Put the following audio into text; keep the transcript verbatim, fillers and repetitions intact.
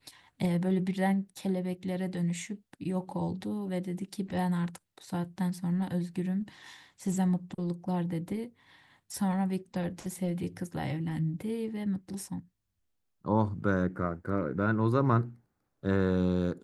E, böyle birden kelebeklere dönüşüp yok oldu ve dedi ki ben artık bu saatten sonra özgürüm. Size mutluluklar dedi. Sonra Victor da sevdiği kızla evlendi ve mutlu son. Oh be kanka. Ben o zaman eee,